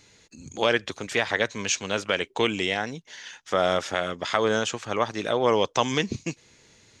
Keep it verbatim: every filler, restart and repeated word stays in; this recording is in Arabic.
وارد تكون فيها حاجات مش مناسبة للكل يعني. ف... فبحاول ان انا اشوفها لوحدي الاول واطمن.